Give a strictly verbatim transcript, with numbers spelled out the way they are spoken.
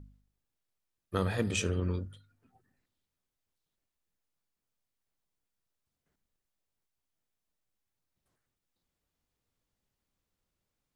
ما بحبش الهنود.